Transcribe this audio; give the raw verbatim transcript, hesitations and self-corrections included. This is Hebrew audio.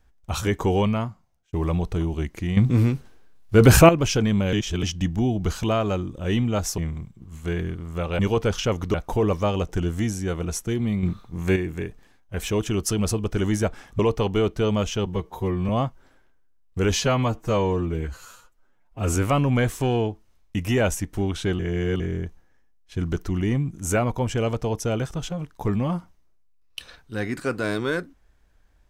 אחרי קורונה, שאולמות היו ריקים, ובכלל בשנים האלה שיש דיבור בכלל על האם לעשות, והרי אני רואה עכשיו גדול, הכל עבר לטלוויזיה ולסטרימינג, והאפשרות של יוצרים לעשות בטלוויזיה גדולות הרבה יותר מאשר בקולנוע, ולשם אתה הולך. אז הבנו מאיפה הגיע הסיפור של, של בתולים. זה המקום שאליו אתה רוצה ללכת עכשיו? קולנוע? להגיד לך את האמת,